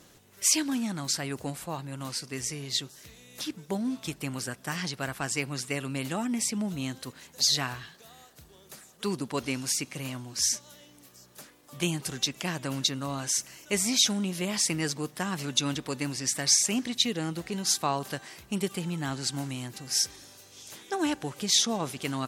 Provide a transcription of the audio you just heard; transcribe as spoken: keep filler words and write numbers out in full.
Se amanhã não saiu conforme o nosso desejo, que bom que temos a tarde para fazermos dela o melhor nesse momento, já. Tudo podemos se cremos. Dentro de cada um de nós existe um universo inesgotável de onde podemos estar sempre tirando o que nos falta em determinados momentos. Não é porque chove que não